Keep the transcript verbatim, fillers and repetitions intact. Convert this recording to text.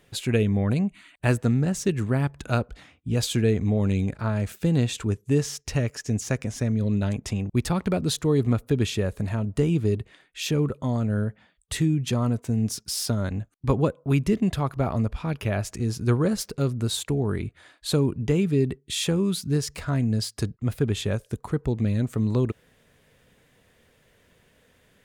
yesterday morning. As the message wrapped up yesterday morning, I finished with this text in Second Samuel nineteen. We talked about the story of Mephibosheth and how David showed honor to Jonathan's son. But what we didn't talk about on the podcast is the rest of the story. So David shows this kindness to Mephibosheth, the crippled man from Lodebar.